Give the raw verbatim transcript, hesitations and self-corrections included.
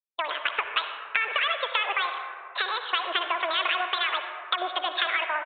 So I like to start with like ten-ish, right, and kind of go from there, but I will say that like at least a good ten articles